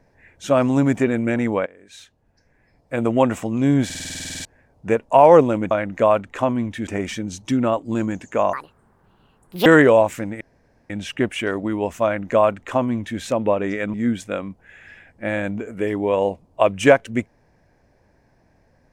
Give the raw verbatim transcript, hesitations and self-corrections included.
So I'm limited in many ways. And the wonderful news is that our limit by God coming to temptations do not limit God. Very often in Scripture, we will find God coming to somebody and use them, and they will object because